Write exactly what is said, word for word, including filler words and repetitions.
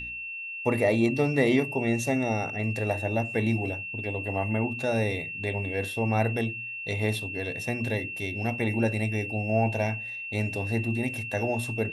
porque ahí es donde ellos comienzan a, a entrelazar las películas, porque lo que más me gusta de, del universo Marvel es eso, que es entre que una película tiene que ver con otra, entonces tú tienes que estar como súper